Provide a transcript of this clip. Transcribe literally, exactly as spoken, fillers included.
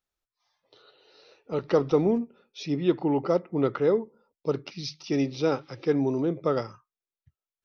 Al capdamunt s'hi havia col·locat una creu per cristianitzar aquest monument pagà.